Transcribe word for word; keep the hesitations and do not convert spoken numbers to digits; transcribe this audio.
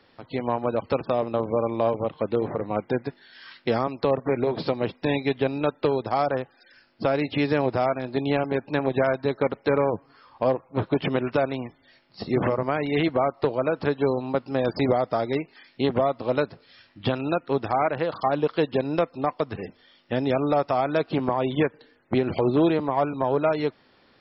हकीम मोहम्मद अख्तर साहब नव्वरल्लाहु बरकतहू फरमाते थे कि आमतौर पे लोग समझते हैं कि जन्नत तो उधार है, सारी चीज़ें उधार हैं, दुनिया में इतने मुजाहिदे करते रहो और कुछ मिलता नहीं है। ये फरमाया यही बात तो गलत है, जो उम्मत में ऐसी बात आ गई ये बात गलत। जन्नत उधार है, खालिक जन्नत नक़द है, यानी अल्लाह ताला की मायत बिल हुज़ूर मअल मौला, ये